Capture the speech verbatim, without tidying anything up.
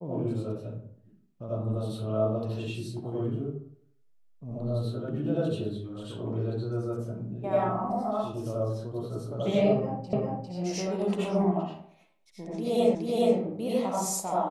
Oluyor zaten. Ondan sonra Allah teşhisi koydu. Ondan sonra bir ilaç yazıyor. Başka o ilacı da zaten Ya ama şey, sağlık sigortası karşılıyor. Şimdi, şimdi şöyle bir durum var. Şimdi diyelim, diyelim bir hasta